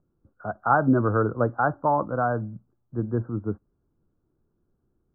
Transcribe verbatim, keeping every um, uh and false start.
I, I've never heard of it. Like, I thought that I that this was the